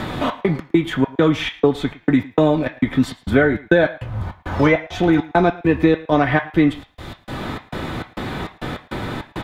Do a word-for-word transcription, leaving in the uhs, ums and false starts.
Beach window shield security film, as you can see, is very thick. We actually laminated it on a half inch